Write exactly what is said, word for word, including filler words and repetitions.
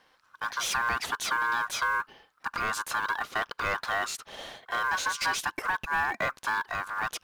Thank you so much for tuning in to the Positivity Effect podcast, and this is just a quick new update over what's